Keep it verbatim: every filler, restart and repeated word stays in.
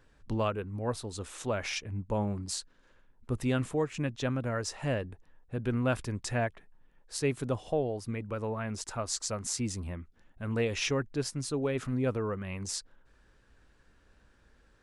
blood and morsels of flesh and bones, but the unfortunate Jemadar's head had been left intact, save for the holes made by the lion's tusks on seizing him, and lay a short distance away from the other remains.